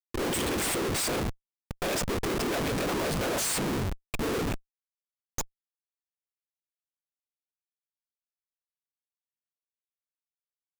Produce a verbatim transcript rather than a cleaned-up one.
de diferença. Parece que antigamente era mais baratinho.